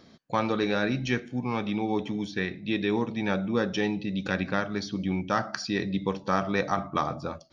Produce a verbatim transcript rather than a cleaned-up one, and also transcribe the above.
Quando le valige furono di nuovo chiuse, diede ordine a due agenti di caricarle su di un taxi e di portarle al Plaza.